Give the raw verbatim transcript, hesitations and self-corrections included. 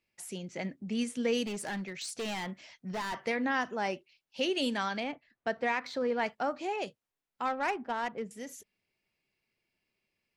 scenes. And these ladies understand that they're not like hating on it, but they're actually like, okay, all right, God, is this